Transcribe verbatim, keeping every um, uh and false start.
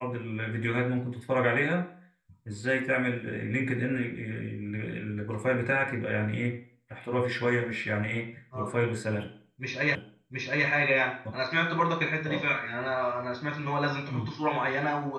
بعض الفيديوهات ممكن تتفرج عليها ازاي تعمل لينكد ان البروفايل بتاعك يبقى يعني ايه احترافي شويه، مش يعني ايه اه بروفايل والسلام. مش اي مش اي حاجه يعني. انا سمعت برضك الحته دي اه فعلا يعني. انا انا سمعت ان هو لازم تحط مم. صوره معينه